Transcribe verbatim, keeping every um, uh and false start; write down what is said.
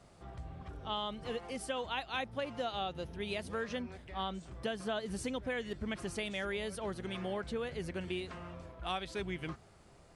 Um, so I, I played the uh, the three D S version. Um, does uh, is the single player pretty much the same areas, or is there going to be more to it? Is it going to be? Obviously, we've